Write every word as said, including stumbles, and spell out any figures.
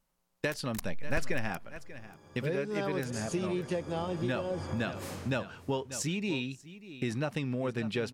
That's what I'm thinking. That's, That's going to happen. That's going to happen. If it, if it doesn't happen, C D technology no, does? No, no, no. Well, no. C D well, C D is nothing more than just